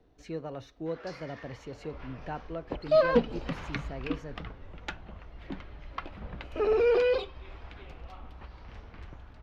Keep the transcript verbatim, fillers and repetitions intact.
de les quotes de depreciació comptable que tindria l'equip si s'hagués